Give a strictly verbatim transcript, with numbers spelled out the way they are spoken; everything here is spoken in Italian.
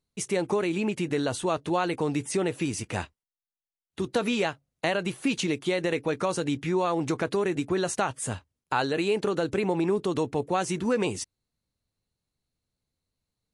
visti ancora i limiti della sua attuale condizione fisica. Tuttavia, era difficile chiedere qualcosa di più a un giocatore di quella stazza, al rientro dal primo minuto dopo quasi due mesi.